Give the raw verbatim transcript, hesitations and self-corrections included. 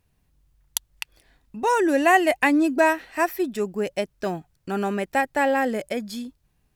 Bɔlu la le anyigba hafi dzogoe etɔ̃ nɔnɔmetata la le edzi.